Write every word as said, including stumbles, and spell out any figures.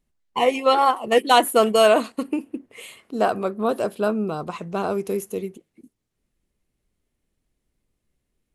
ايوه نطلع الصندرة. لا، مجموعة افلام بحبها قوي توي ستوري دي.